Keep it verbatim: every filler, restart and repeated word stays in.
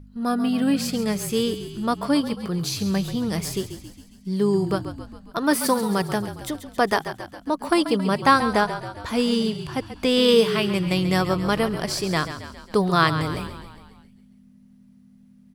ꯃꯃꯤꯔꯣꯏꯁꯤꯡ ꯑꯁꯤ ꯃꯈꯣꯏꯒꯤ ꯄꯨꯟꯁꯤ ꯃꯍꯤꯡ ꯑꯁꯤ ꯂꯨꯕ ꯑꯃꯁꯨꯡ ꯃꯇꯝ ꯆꯨꯞꯄꯗ ꯃꯈꯣꯏꯒꯤ ꯃꯇꯥꯡꯗ ꯐꯩ ꯐꯠꯇꯦ ꯍꯥꯏꯅ ꯅꯩꯅꯕ ꯃꯔꯝ ꯑꯁꯤꯅ ꯇꯣꯉꯥꯟꯅ ꯂꯩ꯫